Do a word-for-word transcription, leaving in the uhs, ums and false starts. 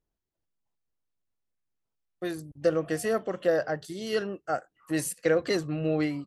Pues de lo que sea, porque aquí el, ah, pues creo que es muy